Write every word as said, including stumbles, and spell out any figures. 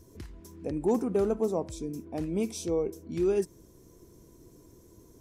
Then go to developers option and make sure U S